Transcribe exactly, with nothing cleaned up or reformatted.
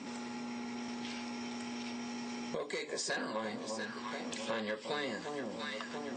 Okay, consent line on your plan.